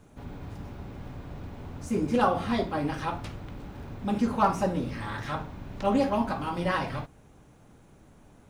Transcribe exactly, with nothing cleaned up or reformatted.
สิ่งที่เราให้ไปนะครับมันคือความเสน่หาครับเราเรียกร้องกลับมาไม่ได้ครับ